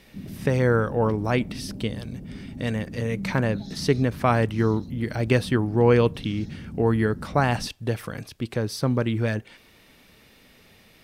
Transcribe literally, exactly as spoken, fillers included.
fair or light skin, and it, it kind of signified your, your, I guess, your royalty or your class difference, because somebody who had